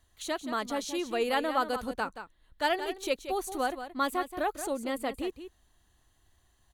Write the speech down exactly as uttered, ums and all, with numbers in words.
शिक्षक माझ्याशी वैराने वागत होता कारण मी चेकपोस्टवर माझा ट्रक सोडण्यासाठी